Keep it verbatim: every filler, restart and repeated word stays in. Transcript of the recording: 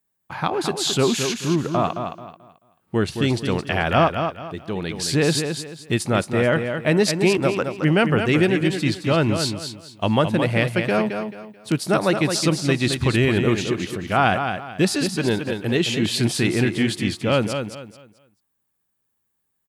how is it so screwed up where things don't add up, they don't exist, it's not there? And this game, remember, they've introduced these guns a month and a half ago, so it's not like it's something they just put in and, oh shit, we forgot. This has been an, an issue since they introduced these guns.